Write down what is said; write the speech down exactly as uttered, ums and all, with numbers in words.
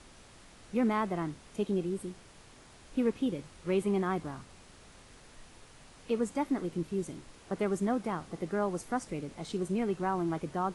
You're mad that I'm taking it easy? He repeated, raising an eyebrow. It was definitely confusing, but there was no doubt that the girl was frustrated as she was nearly growling like a dog